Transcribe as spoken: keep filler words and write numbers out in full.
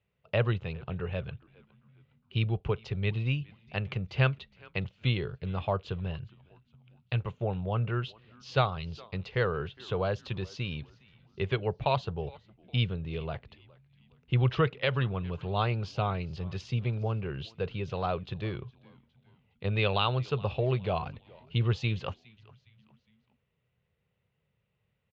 everything under heaven. He will put timidity and contempt and fear in the hearts of men, and perform wonders, signs, and terrors so as to deceive, if it were possible, even the elect. He will trick everyone with lying signs and deceiving wonders that he is allowed to do. In the allowance of the holy God, he receives a